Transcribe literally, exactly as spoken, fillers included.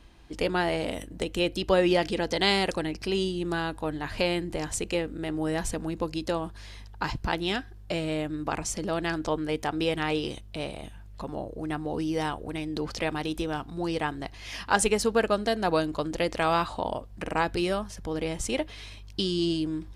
el tema de, de qué tipo de vida quiero tener, con el clima, con la gente, así que me mudé hace muy poquito a España, eh, en Barcelona, donde también hay eh, como una movida, una industria marítima muy grande. Así que súper contenta porque encontré trabajo rápido, se podría decir, y